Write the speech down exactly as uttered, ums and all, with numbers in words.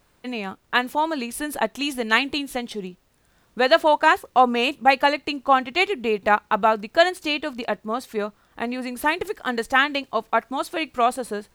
and formally since at least the nineteenth century. Weather forecasts are made by collecting quantitative data about the current state of the atmosphere and using scientific understanding of atmospheric processes